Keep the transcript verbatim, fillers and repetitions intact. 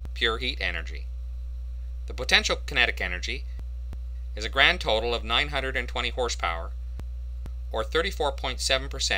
pure heat energy. The potential kinetic energy is a grand total of nine hundred twenty horsepower, or thirty-four point seven percent